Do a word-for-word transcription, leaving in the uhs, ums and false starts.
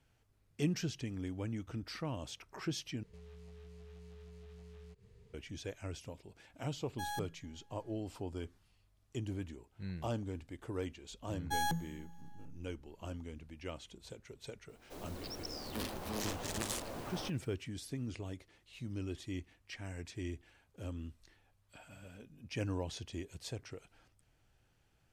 Interestingly, when you contrast Christian virtue, say Aristotle, Aristotle's virtues are all for the individual. Mm. I'm going to be courageous, I'm mm. going to be noble, I'm going to be just, et cetera, et cetera. I'm going to be... Christian virtues, things like humility, charity, um, uh, generosity, et cetera,